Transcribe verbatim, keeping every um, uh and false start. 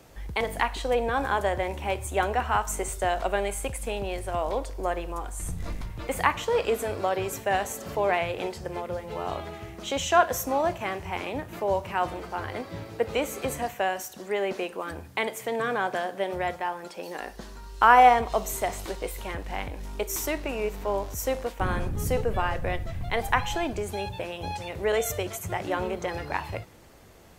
And it's actually none other than Kate's younger half-sister of only sixteen years old, Lottie Moss. This actually isn't Lottie's first foray into the modelling world. She's shot a smaller campaign for Calvin Klein, but this is her first really big one, and it's for none other than Red Valentino. I am obsessed with this campaign. It's super youthful, super fun, super vibrant, and it's actually Disney themed, and it really speaks to that younger demographic.